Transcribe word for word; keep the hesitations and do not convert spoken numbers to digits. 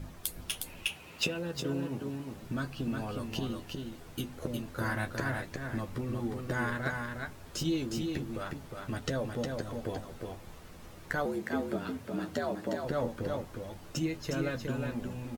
Chaladun makimoloki ikunkaratarat mapulu tara tie pipa mateo pok kawi pipa mateo pok tie chaladun